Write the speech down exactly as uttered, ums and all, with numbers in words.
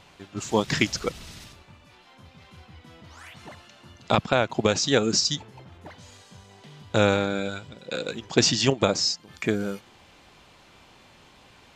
Il me faut un crit quoi. Après acrobatie a aussi euh, une précision basse. Donc euh,